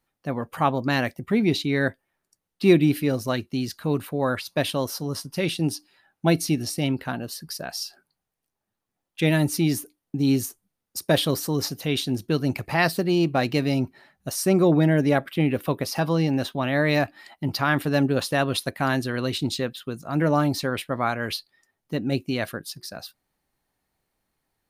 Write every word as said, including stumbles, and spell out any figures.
that were problematic the previous year, D O D feels like these Code four special solicitations might see the same kind of success. J nine sees these special solicitations building capacity by giving a single winner the opportunity to focus heavily in this one area and time for them to establish the kinds of relationships with underlying service providers that make the effort successful.